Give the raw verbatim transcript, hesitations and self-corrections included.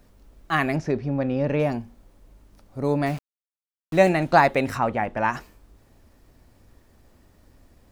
อ่านหนังสือพิมพ์วันนี้เรื่องรู้ไหมเรื่องนั้นกลายเป็นข่าวใหญ่ไปละ